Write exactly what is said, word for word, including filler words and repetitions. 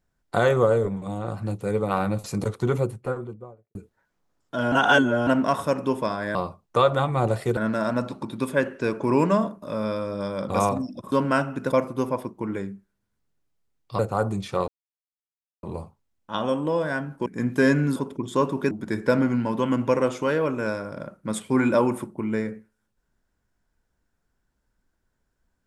ايوه ايوه، ما احنا تقريبا على نفس، انت كنت دفعه التابلت بعد كده. انا اقل، انا مأخر دفعة يعني. اه طيب يا عم على خير. انا انا كنت دفعة كورونا، آه بس انا اه اخدهم معاك بتخرت دفعة في الكلية. هتعدي ان شاء الله. على الله يا عم. انت إن خد كورسات وكده، بتهتم بالموضوع من بره شوية ولا مسحول الاول في الكلية؟